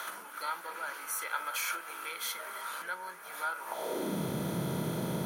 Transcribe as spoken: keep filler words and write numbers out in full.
urugamba barize amashuri menshi nabo ntibaruhuka.